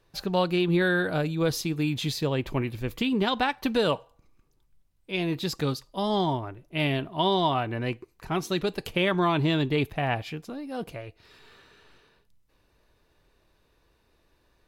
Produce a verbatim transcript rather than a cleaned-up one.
Basketball game here, uh, U S C leads U C L A twenty to fifteen. Now back to Bill. And it just goes on and on. And they constantly put the camera on him and Dave Pasch. It's like, okay.